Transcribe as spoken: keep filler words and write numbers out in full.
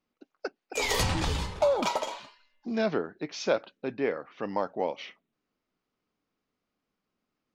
Never accept a dare from Mark Walsh.